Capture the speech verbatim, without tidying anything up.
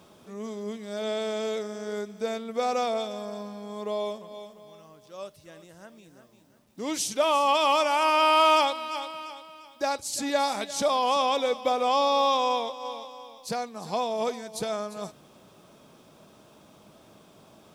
دلبرم را. مناجات یعنی همینه. دوش دارم در سیاه چال بلا تنهای تنها